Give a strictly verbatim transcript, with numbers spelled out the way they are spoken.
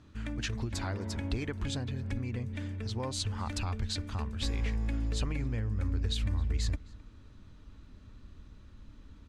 which includes highlights of data presented at the meeting, as well as some hot topics of conversation. Some of you may remember this from our recent